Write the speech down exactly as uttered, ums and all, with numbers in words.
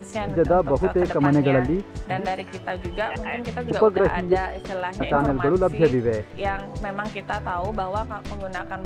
ರಾಜ್ಯದ ಬಹುತೇಕ ಮನೆಗಳಲ್ಲಿ ಉಪಗ್ರಹೀಯ ಚಾನೆಲ್ಗಳು ಲಭ್ಯವಿವೆ.